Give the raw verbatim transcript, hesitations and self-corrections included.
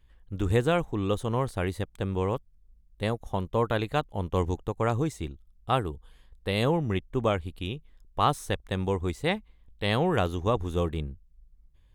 দুহেজাৰ ষোল্ল চনৰ চাৰি ছেপ্টেম্বৰত তেওঁক সন্তৰ তালিকাত অন্তৰ্ভুক্ত কৰা হৈছিল, আৰু তেওঁৰ মৃত্যু বাৰ্ষিকী পাঁচ ছেপ্টেম্বৰ হৈছে তেওঁৰ ৰাজহুৱা ভোজৰ দিন।